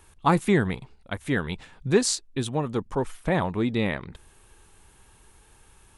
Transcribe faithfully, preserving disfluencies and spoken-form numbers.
I fear me, I fear me, this is one of the profoundly damned.